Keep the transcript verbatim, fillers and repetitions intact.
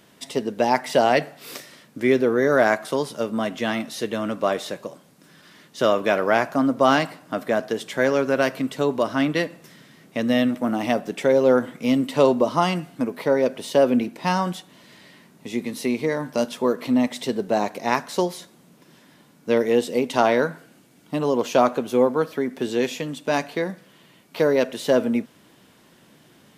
to the backside via the rear axles of my giant Sedona bicycle. So I've got a rack on the bike, I've got this trailer that I can tow behind it, and then when I have the trailer in tow behind, it'll carry up to seventy pounds. As you can see here, that's where it connects to the back axles. There is a tire and a little shock absorber, three positions back here, carry up to seventy pounds.